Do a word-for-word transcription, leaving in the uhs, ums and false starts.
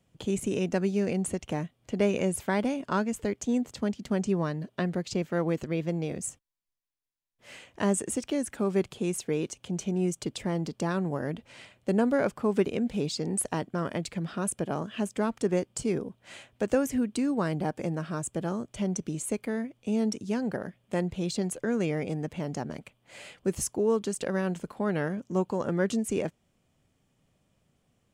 K C A W in Sitka. Today is Friday, August thirteenth, twenty twenty-one. I'm Brooke Schaefer with Raven News. As Sitka's COVID case rate continues to trend downward, the number of COVID inpatients at Mount Edgecombe Hospital has dropped a bit too. But those who do wind up in the hospital tend to be sicker and younger than patients earlier in the pandemic. With school just around the corner, local emergency